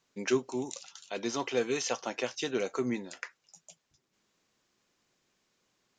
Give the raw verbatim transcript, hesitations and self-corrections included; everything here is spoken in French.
Njoko a désenclavé certains quartiers de la commune.